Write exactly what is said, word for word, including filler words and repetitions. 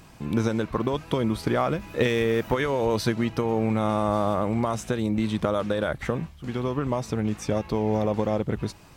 design del prodotto industriale, e poi ho seguito una, un master in digital art direction. Subito dopo il master ho iniziato a lavorare per questo